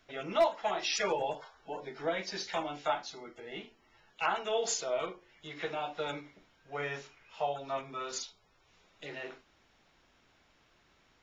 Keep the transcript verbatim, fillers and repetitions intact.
You're not quite sure what the greatest common factor would be, and also you can add them with whole numbers in it